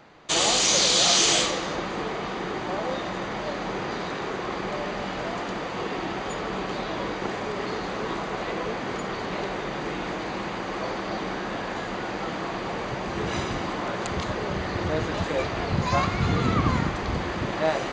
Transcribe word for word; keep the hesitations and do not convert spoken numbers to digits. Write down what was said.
There's a chick. Yeah.